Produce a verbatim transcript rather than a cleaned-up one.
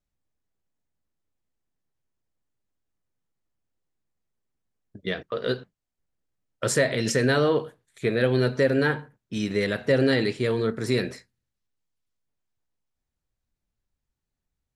Ya. O, o- o sea, el Senado generaba una terna y de la terna elegía uno al presidente.